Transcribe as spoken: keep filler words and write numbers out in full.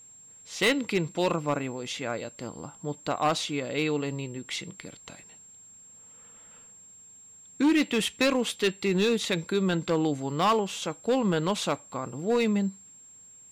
Senkin porvari voisi ajatella, mutta asia ei ole niin yksinkertainen. Yritys perustettiin yhdeksänkymmentäluvun alussa kolmen osakkaan voimin.